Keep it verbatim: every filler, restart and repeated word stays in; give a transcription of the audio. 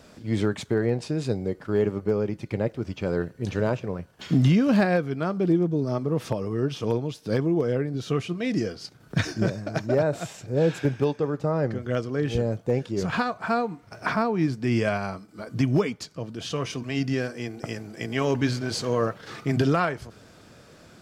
user experiences and the creative ability to connect with each other internationally. You have an unbelievable number of followers almost everywhere in the social medias. Yeah, yes, yeah, it's been built over time. Congratulations! Yeah, thank you. So how how how is the uh, the weight of the social media in, in, in your business or in the life of